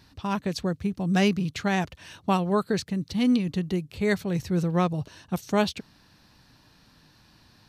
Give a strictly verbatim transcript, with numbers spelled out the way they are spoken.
pockets where people may be trapped, while workers continue to dig carefully through the rubble. A frustrating